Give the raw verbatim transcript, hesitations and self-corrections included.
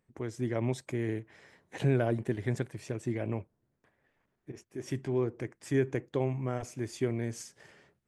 pues digamos que la inteligencia artificial sí ganó. Este, sí tuvo detec- sí detectó más lesiones